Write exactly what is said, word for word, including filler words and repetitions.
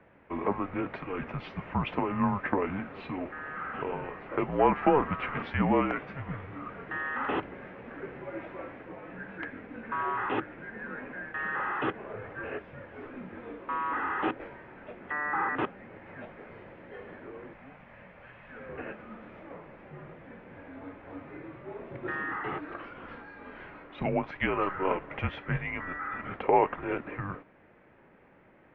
I'm gonna knit tonight. This is the first time I've ever tried it, so uh, have a lot of fun, but you can see a lot of activity here. So once again, I'm uh, participating in the, in the talk net here.